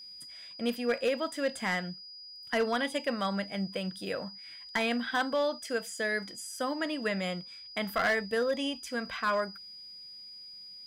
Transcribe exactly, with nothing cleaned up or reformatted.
And if you were able to attend, I want to take a moment and thank you. I am humbled to have served so many women and for our ability to empower